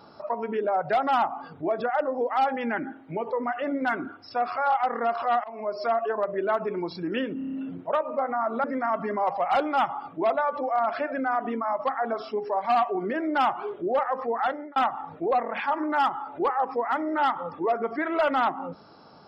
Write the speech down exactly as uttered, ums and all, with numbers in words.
احفظ بلادنا واجعله آمنا مطمئنا سخاء رخاء وسائر بلاد المسلمين. ربنا لنا بما فعلنا ولا تؤاخذنا بما فعل السفهاء منا واعف عنا وارحمنا واعف عنا واغفر لنا.